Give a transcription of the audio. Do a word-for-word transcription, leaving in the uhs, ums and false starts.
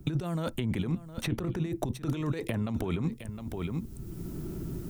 ഇതാണ് എങ്കിലും ചിത്രത്തിലെ കുത്തുകളുടെ എണ്ണം പോലും എണ്ണം പോലും